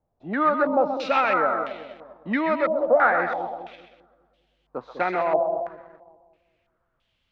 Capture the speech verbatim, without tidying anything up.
You are the Messiah. You are the Christ, the Son of